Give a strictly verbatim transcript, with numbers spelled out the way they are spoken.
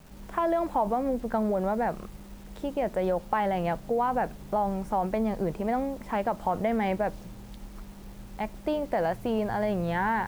ถ้าเรื่องพอว่ามึงกังวลว่าแบบขี้เกียจจะยกไปอะไรเงี้ยกูว่าแบบลองซ้อมเป็นอย่างอื่นที่ไม่ต้องใช้กับพร็อพได้ไหมแบบ acting แต่ละซีนอะไรอย่างเงี้ย